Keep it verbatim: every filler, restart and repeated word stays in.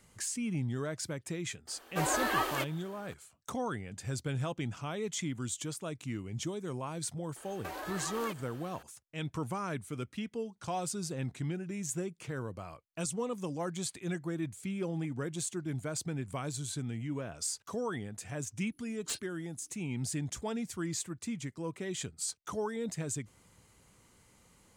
exceeding your expectations, and simplifying your life. Corient has been helping high achievers just like you enjoy their lives more fully, preserve their wealth, and provide for the people, causes, and communities they care about. As one of the largest integrated fee-only registered investment advisors in the U S, Corient has deeply experienced teams in twenty-three strategic locations. Corient has a